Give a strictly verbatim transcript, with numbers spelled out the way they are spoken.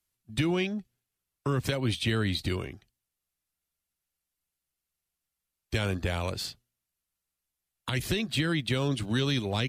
doing or if that was Jerry's doing down in Dallas. I think Jerry Jones really liked